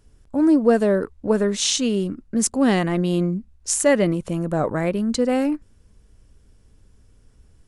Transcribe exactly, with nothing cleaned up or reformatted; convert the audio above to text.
Only whether, whether she, Miss Gwen, I mean, said anything about writing today?